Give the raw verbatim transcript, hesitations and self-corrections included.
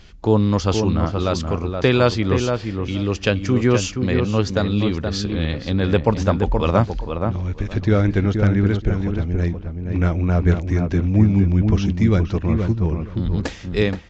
Con Osasuna. Con Osasuna. Las corruptelas y los, y los, y los chanchullos, y los chanchullos eh, no están eh, libres. No están libres eh, en el deporte eh, tampoco, el deporte ¿verdad? ¿verdad? No, efectivamente no están libres, pero también hay una, una vertiente muy, muy, muy positiva en torno al fútbol. Uh-huh. eh,